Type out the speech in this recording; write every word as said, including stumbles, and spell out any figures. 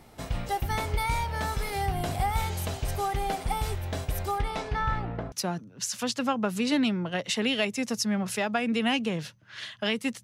בסופו של דבר בוויז'נים שלי ראיתי את עצמי מופיעה באינדי נגב, ראיתי את